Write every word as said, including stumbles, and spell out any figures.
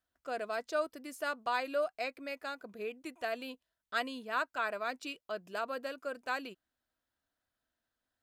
करवा चौथ दिसा बायलो एकामेकांक भेट दितालीं आनी ह्या कारवांची अदलाबदल करतालीं.